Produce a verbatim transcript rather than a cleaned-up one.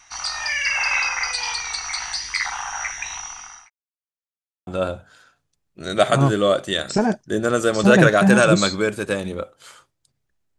ده لحد اه. دلوقتي يعني. بس انا لان انا زي ما بس قلت انا لك رجعت لعبتها لها لما بص. كبرت تاني بقى.